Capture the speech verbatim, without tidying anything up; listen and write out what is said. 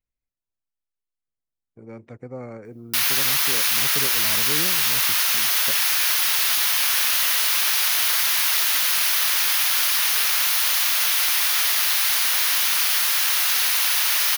كده انت كده ال... كده مصر مصر الغربية ومصر الشرق.